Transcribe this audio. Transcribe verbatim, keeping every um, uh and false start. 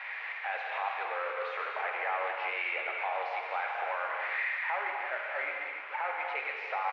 as popular of a sort of ideology and a policy platform. How are you, are you, how have you taken sides?